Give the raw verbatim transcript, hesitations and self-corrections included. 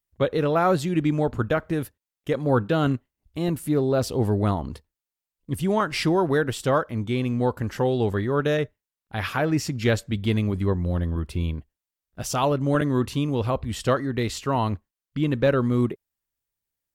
but it allows you to be more productive, get more done, and feel less overwhelmed. If you aren't sure where to start in gaining more control over your day, I highly suggest beginning with your morning routine. A solid morning routine will help you start your day strong, be in a better mood,